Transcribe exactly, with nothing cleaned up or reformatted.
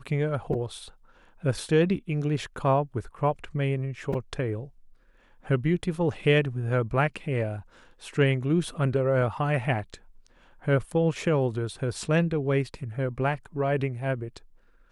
looking at a horse, a sturdy English cob with cropped mane and short tail, her beautiful head with her black hair straying loose under her high hat, her full shoulders, her slender waist in her black riding habit,